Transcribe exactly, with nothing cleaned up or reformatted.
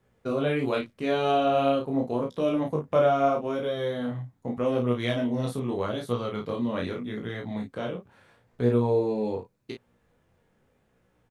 dólar igual queda como corto a lo mejor para poder eh, comprar una propiedad en alguno de esos lugares, o sobre todo en Nueva York, yo creo que es muy caro. Pero